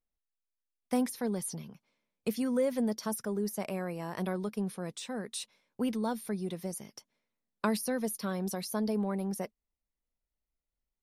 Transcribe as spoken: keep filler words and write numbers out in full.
Thanks for listening. If you live in the Tuscaloosa area and are looking for a church, we'd love for you to visit. Our service times are Sunday mornings at